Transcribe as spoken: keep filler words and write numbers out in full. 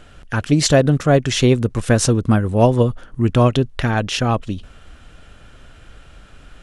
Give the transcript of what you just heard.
"At least I didn't try to shave the professor with my revolver," retorted Tad sharply.